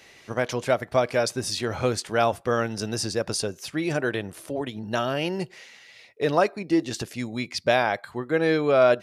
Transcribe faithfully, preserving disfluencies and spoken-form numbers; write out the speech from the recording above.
Perpetual Traffic Podcast. This is your host, Ralph Burns, and this is episode three forty-nine. And like we did just a few weeks back, we're going to uh,